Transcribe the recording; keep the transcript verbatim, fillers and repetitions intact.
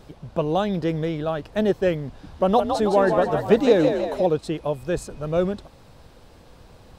blinding me like anything, but I'm not, not too worried about the video quality of this at the moment.